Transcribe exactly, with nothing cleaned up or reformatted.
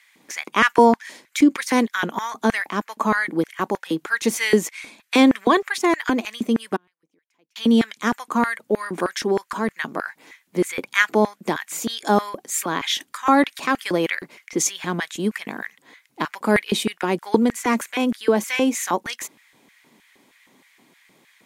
at Apple, two percent on all other Apple Card with Apple Pay purchases, and one percent on anything you buy with your Titanium Apple Card or virtual card number. Visit apple.co slash card calculator to see how much you can earn. Apple Card issued by Goldman Sachs Bank U S A, Salt Lake City.